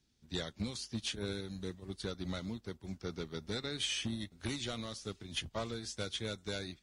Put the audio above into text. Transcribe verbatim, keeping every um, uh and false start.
diagnostice, evoluția din mai multe puncte de vedere și grija noastră principală este aceea de a-i